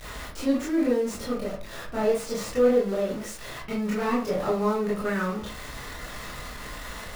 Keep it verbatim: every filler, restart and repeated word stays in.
Two dragoons took it by its distorted legs and dragged it along the ground.